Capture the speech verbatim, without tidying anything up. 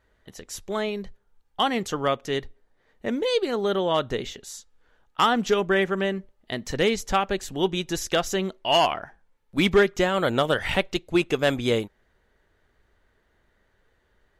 It's explained, uninterrupted, and maybe a little audacious. I'm Joe Braverman, and today's topics we'll be discussing are... We break down another hectic week of N B A.